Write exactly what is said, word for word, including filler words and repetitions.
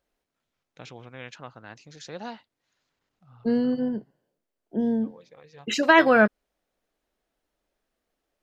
当时我说那个人唱的很难听，是谁来？啊，嗯嗯，我想一想，是外国人。